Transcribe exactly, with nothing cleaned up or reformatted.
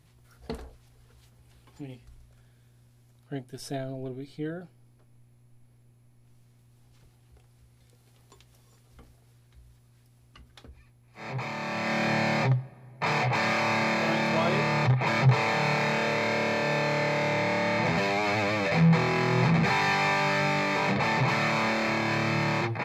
Let me crank the sound a little bit here.